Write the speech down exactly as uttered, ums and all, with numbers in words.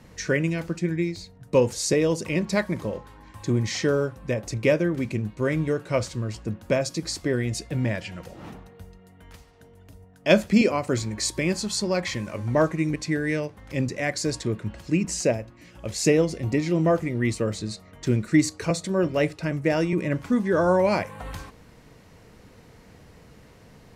training opportunities, both sales and technical, to ensure that together we can bring your customers the best experience imaginable. F P offers an expansive selection of marketing material and access to a complete set of sales and digital marketing resources to increase customer lifetime value and improve your R O I.